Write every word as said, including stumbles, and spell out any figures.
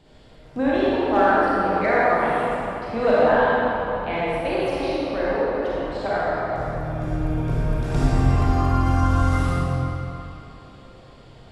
Mooney confirmed new airplanes, two of them, and space station crew returned to Earth.